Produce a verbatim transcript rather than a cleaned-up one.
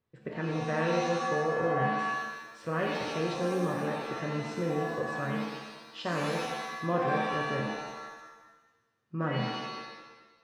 if becoming variable four or less, slight, occasionally moderate, becoming smooth or slight, showered, moderate or good. Money.